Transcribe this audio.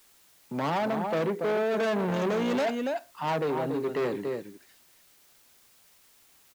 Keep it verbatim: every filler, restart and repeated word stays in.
மானம் பறிபோற நிலையில ஆடை வந்துகிட்டே இருக்குது.